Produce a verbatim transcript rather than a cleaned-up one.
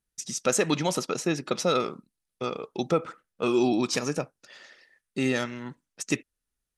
ce qui se passait. Bon, du moins, ça se passait comme ça euh, euh, au peuple, euh, au, au tiers-État. Et euh, c'était